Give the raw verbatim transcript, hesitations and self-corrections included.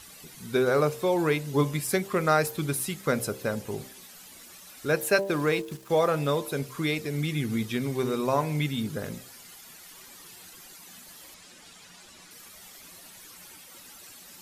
The L F O rate will be synchronized to the sequencer tempo. Let's set the rate to quarter notes and create a MIDI region with a long MIDI event.